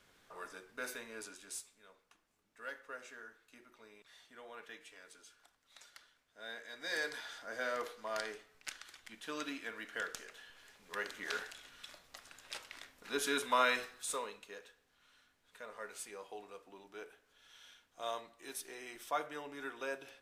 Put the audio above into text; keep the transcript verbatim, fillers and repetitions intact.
Whereas the best thing is, is just, you know, direct pressure, keep it clean. You don't want to take chances. Uh, and then I have my utility and repair kit right here. This is my sewing kit. It's kind of hard to see. I'll hold it up a little bit. Um, it's a five millimeter lead